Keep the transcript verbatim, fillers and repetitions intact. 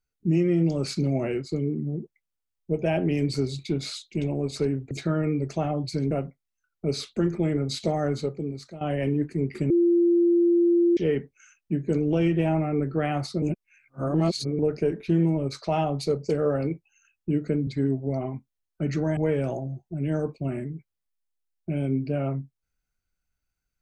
meaningless noise. And what that means is just, you know, let's say you turn the clouds and got a sprinkling of stars up in the sky, and you can, can shape. You can lay down on the grass and look at cumulus clouds up there, and you can do um, a giraffe, whale, an airplane. And uh,